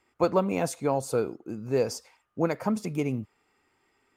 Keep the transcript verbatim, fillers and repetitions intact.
But let me ask you also this. When it comes to getting